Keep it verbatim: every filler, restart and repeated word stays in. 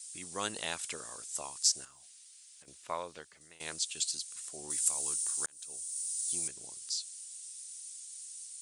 We run after our thoughts now and follow their commands just as before we followed parental human ones.